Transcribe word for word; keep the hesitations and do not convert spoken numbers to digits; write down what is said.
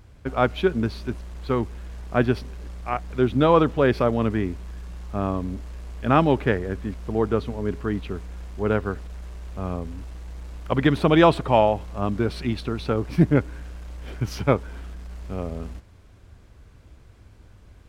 I shouldn't. This, it's, so I just, I, there's no other place I want to be. Um, and I'm okay if the Lord doesn't want me to preach or whatever. Um, I'll be giving somebody else a call um, this Easter. So, so uh,